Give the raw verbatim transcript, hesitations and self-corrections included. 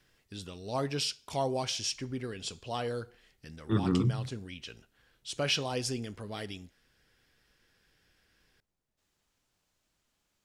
is the largest car wash distributor and supplier in the mm-hmm. Rocky Mountain region, specializing in providing